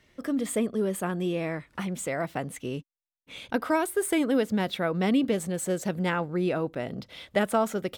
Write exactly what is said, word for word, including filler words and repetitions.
Welcome to Saint Louis on the Air. I'm Sarah Fenske. Across the Saint Louis Metro, many businesses have now reopened. That's also the